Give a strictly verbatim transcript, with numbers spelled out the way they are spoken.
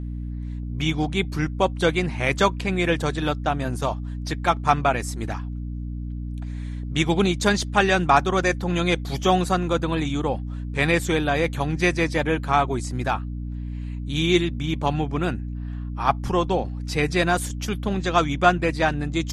미국이 불법적인 해적 행위를 저질렀다면서 즉각 반발했습니다. 미국은 이천십팔 년 마두로 대통령의 부정선거 등을 이유로 베네수엘라에 경제 제재를 가하고 있습니다. 이 일 미 법무부는 앞으로도 제재나 수출 통제가 위반되지 않는지